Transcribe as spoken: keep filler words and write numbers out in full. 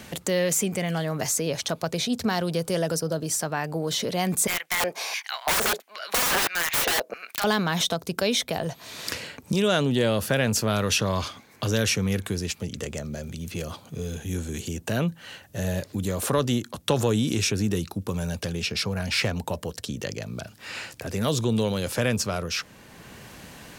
mert szintén egy nagyon veszélyes csapat, és itt már ugye tényleg az oda-visszavágós rendszerben azért más, talán más taktika is kell? Nyilván ugye a Ferencváros a az első mérkőzést majd idegenben vívja jövő héten. Ugye a Fradi a tavalyi és az idei kupamenetelése során sem kapott ki idegenben. Tehát én azt gondolom, hogy a Ferencváros